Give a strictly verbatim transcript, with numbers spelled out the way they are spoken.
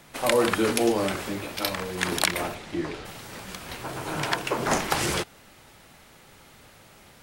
Howard Zibble, and I think Howard is not here.